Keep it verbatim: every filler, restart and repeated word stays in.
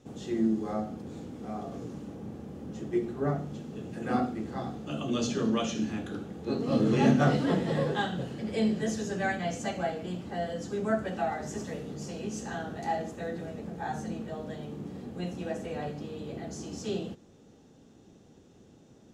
to uh, uh, to be corrupt and not be caught. Unless you're a Russian hacker. um, and, and this was a very nice segue, because we work with our sister agencies um, as they're doing the capacity building with U S A I D, M C C.